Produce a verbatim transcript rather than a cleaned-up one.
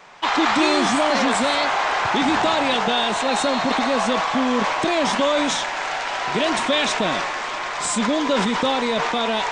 De João José e vitória da seleção portuguesa por três a dois. Grande festa. Segunda vitória para